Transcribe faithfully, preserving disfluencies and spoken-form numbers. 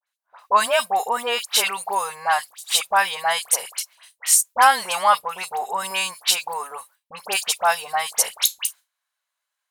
onye bụ onye chere goolu na Chippa United? Stanley Nwabali bụ onye nche goolu nke Chippa United.